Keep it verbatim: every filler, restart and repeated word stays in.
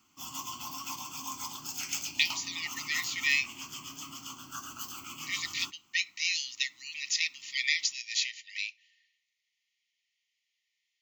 big deals that were on the table financially this year for me.